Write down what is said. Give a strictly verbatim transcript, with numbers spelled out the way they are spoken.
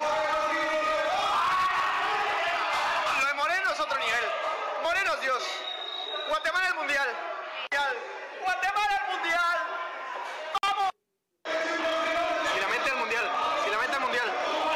Lo de Moreno es otro nivel. Moreno es Dios. Guatemala el mundial. Guatemala el mundial. ¡Vamos! Si la mete al mundial. Si la mete al mundial.